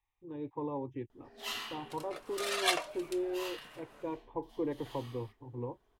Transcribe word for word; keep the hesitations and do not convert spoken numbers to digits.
নাকি খোলা উচিত না। তা হঠাৎ করে হচ্ছে যে একটা ঠক করে একটা শব্দ হলো।